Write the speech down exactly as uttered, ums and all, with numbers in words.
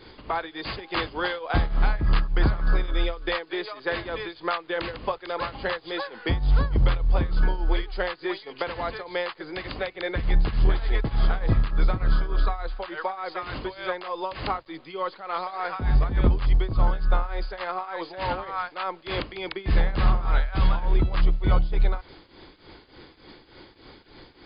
Body this chicken is real, ay, ay. Bitch, I'm cleaning in your damn dishes. Hey, yo, this mountain damn near fucking up my transmission. Bitch, you better play it smooth when you transition. Better watch your man, cause niggas snaking and they get to switching. Hey, designer shoes, size forty-five. And these bitches ain't no low tops, these Dior's kinda high. Like a Gucci bitch on Insta, I ain't saying hi, was long range. Now I'm getting B and B's and I only want you for your chicken.